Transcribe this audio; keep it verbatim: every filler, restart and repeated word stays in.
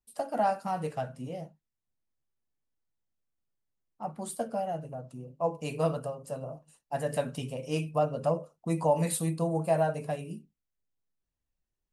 पुस्तक रहा कहाँ दिखाती है? आप पुस्तक कहाँ रहा दिखाती है? अब एक बार बताओ चलो। अच्छा चल ठीक है, एक बात बताओ, कोई कॉमिक्स हुई तो वो क्या रहा दिखाएगी?